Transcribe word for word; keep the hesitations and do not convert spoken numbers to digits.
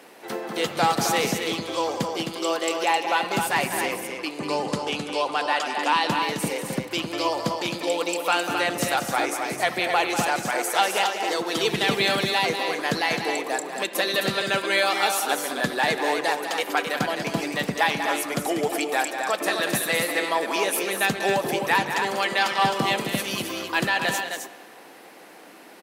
The talk say bingo, bingo, the girl from beside say bingo, bingo, my daddy call me say bingo, bingo, the fans them surprise, everybody surprised. Oh yeah, yeah, we live in a real life, when a life all that. Me tell them in a real hustle, in a life all that. If I the money in the diamonds, me go for that. Go tell them say them a waste, me not go for that. Me wonder how them feel, another.